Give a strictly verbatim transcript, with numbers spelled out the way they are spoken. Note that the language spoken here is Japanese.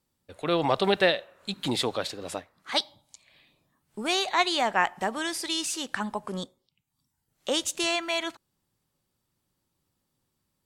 これをまとめて一気に紹介してください。はい。ウェイアリアが ダブリュースリーシー 勧告に エイチティーエムエル